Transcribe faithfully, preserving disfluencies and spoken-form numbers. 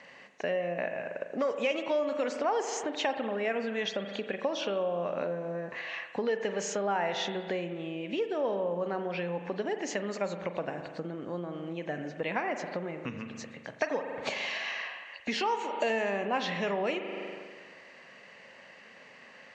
Це, ну, я ніколи не користувалася Snapchat, але я розумію, що там такий прикол, що е, коли ти висилаєш людині відео, вона може його подивитися, воно зразу пропадає. Тобто воно ніде не зберігається, в тому є mm-hmm. специфіка. Так от, пішов е, наш герой